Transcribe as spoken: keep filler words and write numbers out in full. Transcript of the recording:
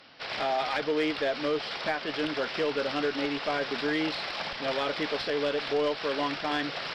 Uh, I believe that most pathogens are killed at one hundred eighty-five degrees. You know, a lot of people say let it boil for a long time.